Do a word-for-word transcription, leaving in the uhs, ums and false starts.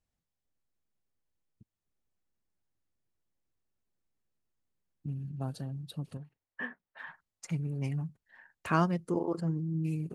음, 맞아요. 저도 재밌네요. 다음에 또 저희